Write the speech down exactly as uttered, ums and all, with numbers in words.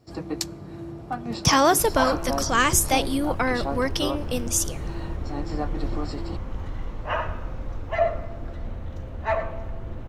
Tell us about the class that you are working in this year.